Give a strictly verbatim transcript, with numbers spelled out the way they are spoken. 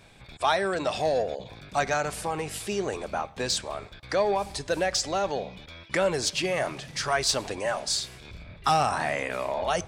Fire in the hole. I got a funny feeling about this one. Go up to the next level. Gun is jammed. Try something else. I like